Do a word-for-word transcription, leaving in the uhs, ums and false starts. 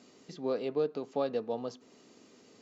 were able to foil the bomber's